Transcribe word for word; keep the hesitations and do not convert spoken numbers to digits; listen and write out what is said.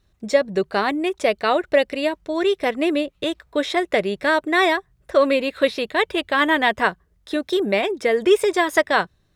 जब दुकान ने चेकआउट प्रक्रिया पूरी करने में एक कुशल तरीका अपनाया तो मेरी खुशी का ठिकाना न था, क्योंकि मैं जल्दी से जा सका।